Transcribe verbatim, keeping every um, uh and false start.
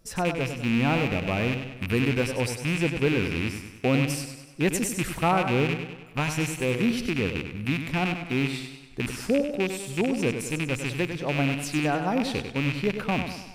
ist halt das Geniale dabei, wenn du das aus dieser Brille siehst. Und jetzt ist die Frage, was ist der richtige Weg? Wie kann ich den Fokus so setzen, dass ich wirklich auch meine Ziele erreiche? Und hier kommt's.